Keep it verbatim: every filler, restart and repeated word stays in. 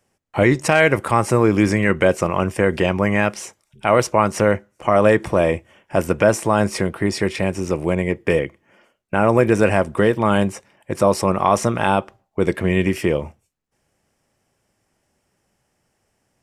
Are you tired of constantly losing your bets on unfair gambling apps? Our sponsor, Parlay Play, has the best lines to increase your chances of winning it big. Not only does it have great lines, it's also an awesome app with a community feel.